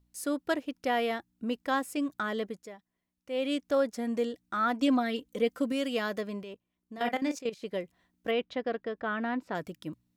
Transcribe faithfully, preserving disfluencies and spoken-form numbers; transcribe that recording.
Super ഹിറ്റായ Mika Singh ആലപിച്ച തേരി തോ ഝന്ദിൽ ആദ്യമായി രഘുബീർ യാദവിന്റെ നടനശേഷികൾ പ്രേക്ഷകർക്ക് കാണാൻ സാധിക്കും.